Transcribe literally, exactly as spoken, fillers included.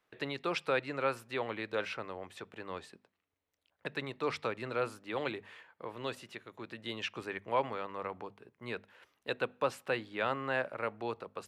Это не то, что один раз сделали, и дальше оно вам все приносит. Это не то, что один раз сделали, вносите какую-то денежку за рекламу, и оно работает. Нет, это постоянная работа,